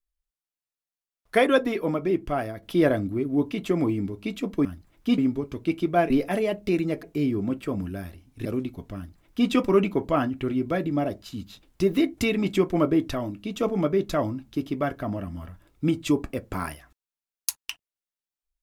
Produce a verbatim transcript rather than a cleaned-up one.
Ka idwa dhi Homa Bay Paya kia Rangwe, wuok kichomo Imbo, kichopo Imbo to kik ibari aria teri nyaka e yo mochomo Lari, Rodi Kopany. Kichopo Rodi Kopany to rie badi mar achich, tidhi tir michopo Homa Bay Town. Kichopo Homa Bay Town kik ibar kamoro amora, michop e Paya.